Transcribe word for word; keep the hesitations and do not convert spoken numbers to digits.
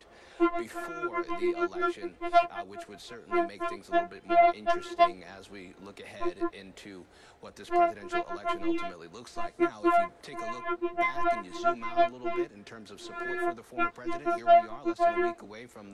before the election, uh, which would certainly make things a little bit more interesting as we look ahead into what this presidential election ultimately looks like. Now, if you take a look back and you zoom out a little bit in terms of support for the former president, here we are less than a week away from